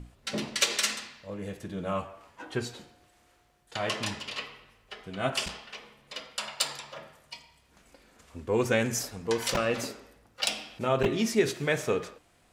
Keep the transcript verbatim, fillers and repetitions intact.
All you have to do now, just tighten the nuts on both ends, on both sides. Now the easiest method